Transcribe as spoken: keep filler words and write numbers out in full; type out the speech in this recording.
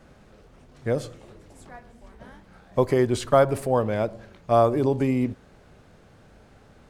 Yes? Describe the format. Okay, describe the format. Uh, it'll be